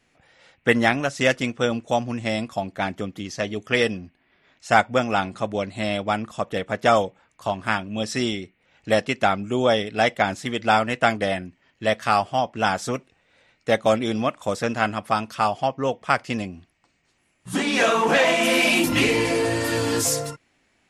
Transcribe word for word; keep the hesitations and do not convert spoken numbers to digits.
เป็นหยังรัสเซียจึงเพิ่มความรุนแรงของการโจมตีใส่ยูเครนสากเบื้องหลังขบวนแห่วันขอบใจพระเจ้าของห้างเมอร์ซี่และติดตามด้วยรายการชีวิตลาวในต่างแดนและข่าวรอบล่าสุดแต่ก่อนอื่นหมดขอเชิญท่านรับฟังข่าวรอบโลกภาคที่หนึ่ง วี โอ เอ News